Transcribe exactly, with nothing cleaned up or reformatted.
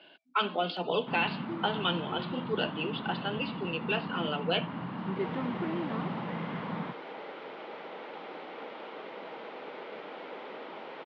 En qualsevol cas, els manuals corporatius estan disponibles en la web.